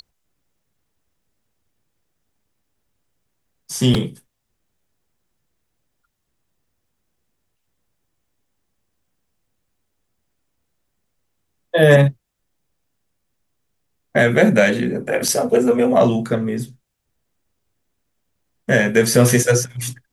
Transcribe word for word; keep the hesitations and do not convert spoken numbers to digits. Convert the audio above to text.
Sim. É, é verdade. Deve ser uma coisa meio maluca mesmo. É, deve ser uma sensação.